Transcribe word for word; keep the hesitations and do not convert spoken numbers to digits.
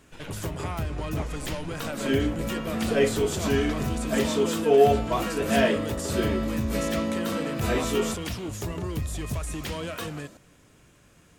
Two, A sus two, A sus four, back to A, two, A sus.